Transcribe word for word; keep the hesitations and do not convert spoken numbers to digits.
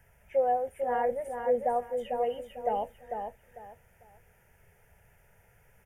World's largest preserved raised dog.